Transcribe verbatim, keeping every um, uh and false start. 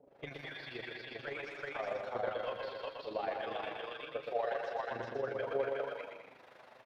In museums, he praised the for their looks, reliability, performance, and affordability.